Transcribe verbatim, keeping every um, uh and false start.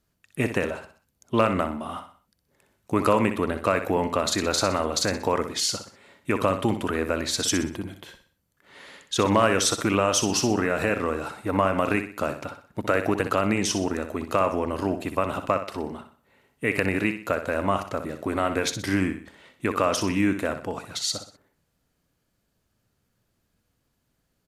Etelä, Lannanmaa. Kuinka omituinen kaiku onkaan sillä sanalla sen korvissa, joka on tunturien välissä syntynyt. Se on maa, jossa kyllä asuu suuria herroja ja maailman rikkaita, mutta ei kuitenkaan niin suuria kuin Kaavuonon Ruukin vanha patruuna, eikä niin rikkaita ja mahtavia kuin Anders Dry, joka asui Jyykään pohjassa.